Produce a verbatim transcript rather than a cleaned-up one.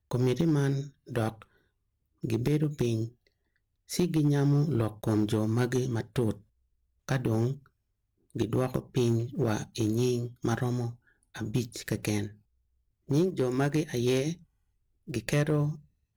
komiti man dok gibedo piny ci ginyamo lok kom jo magi matut ka dong gidwoko piny wa i nying maromo abic keken. Nying jo magi aye giketo